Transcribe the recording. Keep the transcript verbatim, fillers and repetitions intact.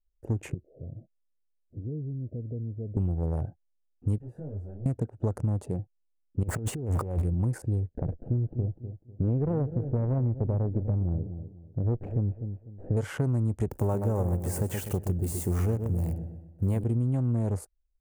Ключица. Я ее никогда не задумывала, не писала заметок в блокноте, не крутила в голове мысли, картинки, не играла со словами по дороге домой. В общем, совершенно не предполагала написать что-то бессюжетное, не обремененное рассуждением.